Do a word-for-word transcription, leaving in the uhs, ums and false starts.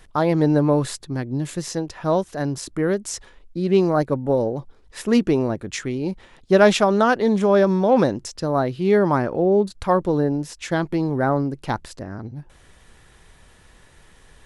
I am in the most magnificent health and spirits, eating like a bull, sleeping like a tree, yet I shall not enjoy a moment till I hear my old tarpaulins tramping round the capstan.